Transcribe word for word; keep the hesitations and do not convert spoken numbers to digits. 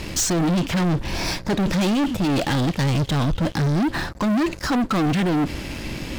xưa hay không. Theo tôi thấy thì ở tại chỗ tôi ở, con nít không còn ra đường